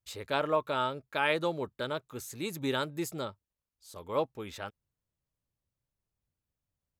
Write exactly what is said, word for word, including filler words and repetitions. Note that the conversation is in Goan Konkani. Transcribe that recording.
सुशेकार लोकांक कायदो मोडटना कसलीच भिरांत दिसना. सगळो पयशां